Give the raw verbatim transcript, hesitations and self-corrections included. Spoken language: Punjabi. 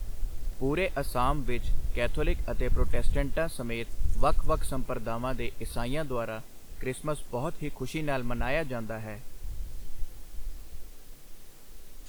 ਪੂਰੇ ਅਸਾਮ ਵਿੱਚ ਕੈਥੋਲਿਕ ਅਤੇ ਪ੍ਰੋਟੈਸਟੈਂਟਾਂ ਸਮੇਤ ਵੱਖ ਵੱਖ ਸੰਪਰਦਾਵਾਂ ਦੇ ਈਸਾਈਆਂ ਦੁਆਰਾ ਕ੍ਰਿਸਮਸ ਬਹੁਤ ਹੀ ਖੁਸ਼ੀ ਨਾਲ ਮਨਾਇਆ ਜਾਂਦਾ ਹੈ।